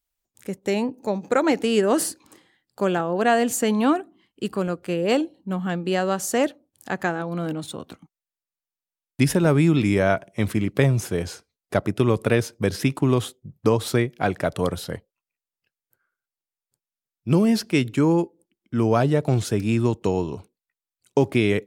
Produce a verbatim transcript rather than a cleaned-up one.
que estén comprometidos con la obra del Señor y con lo que Él nos ha enviado a hacer a cada uno de nosotros. Dice la Biblia en Filipenses, capítulo tres, versículos doce al catorce. No es que yo lo haya conseguido todo, o que